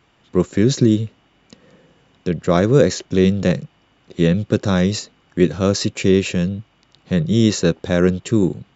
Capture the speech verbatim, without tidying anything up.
profusely. The driver explained that he empathised with her situation and he is A parent too.